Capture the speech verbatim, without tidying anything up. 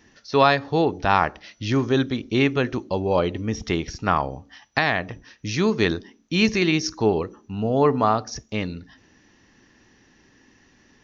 So I hope that you will be able to avoid mistakes now and you will easily score more marks in